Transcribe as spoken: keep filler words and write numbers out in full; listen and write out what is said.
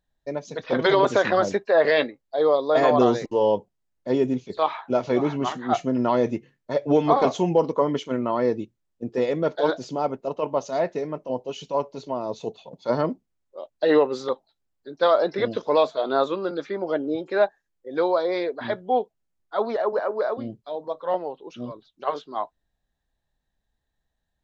هي نفس الكتاب بتحب له بتحب مثلا خمس تسمعها له. ست اغاني، ايوه الله آه ينور عليك. بالظبط. هي دي الفكره. صح لا فيروز صح مش معاك مش حق. من النوعيه دي. ه- وام اه كلثوم برضو كمان مش من النوعيه دي. انت يا اما بتقعد لا، تسمعها بالثلاث اربع ساعات، يا اما انت ما تقعدش تقعد تسمع صوتها، فاهم؟ ايوه بالظبط. انت انت جبت مم. الخلاصه. يعني اظن ان في مغنيين كده اللي هو ايه مم. بحبه قوي قوي قوي قوي، مم. او بكرهه ما بطقوش مم. خالص، مش عاوز اسمعه.